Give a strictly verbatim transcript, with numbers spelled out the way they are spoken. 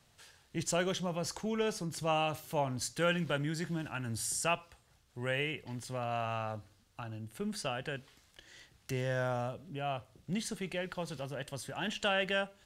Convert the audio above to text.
Ich zeige euch mal was Cooles, und zwar von Sterling bei Musicman, einen Sub-Ray, und zwar einen Fünfseiter, der ja nicht so viel Geld kostet, also etwas für Einsteiger.